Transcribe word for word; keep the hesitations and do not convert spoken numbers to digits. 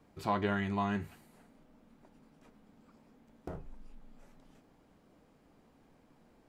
the Targaryen line.